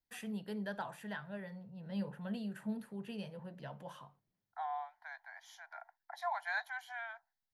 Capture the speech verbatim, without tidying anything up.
使你跟你的导师两个人你们有什么利益冲突，这一点就会比较不好。嗯，对对，是的，而且我觉得就是